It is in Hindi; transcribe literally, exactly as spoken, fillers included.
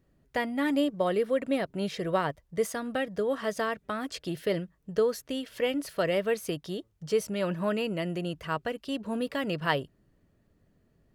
तन्ना ने बॉलीवुड में अपनी शुरुआत दिसंबर दो हजार पाँच की फिल्म दोस्ती फ्रेंड्स फॉरएवर से की जिसमें उन्होंने नंदिनी थापर की भूमिका निभाई।